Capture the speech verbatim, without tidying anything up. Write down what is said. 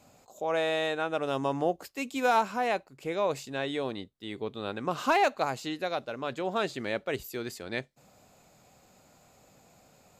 これ、なんだろうな、まあ、目的は早く怪我をしないようにっていうことなんで、まあ、早く走りたかったら、まあ、上半身もやっぱり必要ですよね。